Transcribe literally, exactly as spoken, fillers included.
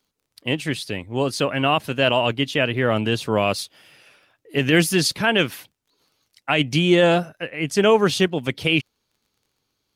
Interesting. Well, so, and off of that, I'll, I'll get you out of here on this, Ross. There's this kind of idea, it's an oversimplification